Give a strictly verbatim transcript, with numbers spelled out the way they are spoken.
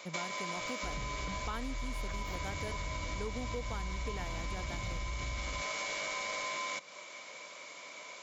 تہوار کے موقع پر پانی کی سبیل لگا کر لوگوں کو پانی پلایا جاتا ہے۔